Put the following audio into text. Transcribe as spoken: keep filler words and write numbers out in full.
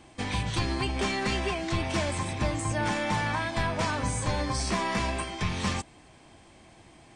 Gimme, gimme, gimme, 'cause it's been so long. I want sunshine.